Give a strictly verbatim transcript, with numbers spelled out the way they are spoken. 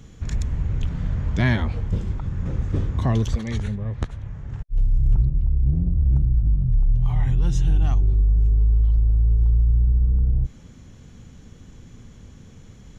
Damn. Car looks amazing, bro. All right, let's head out.